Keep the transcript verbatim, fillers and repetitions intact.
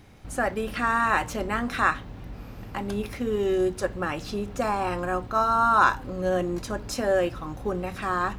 สวัสดีค่ะเชิญนั่งค่ะอันนี้คือจดหมายชี้แจงแล้วก็เงินชดเชยของคุณนะคะ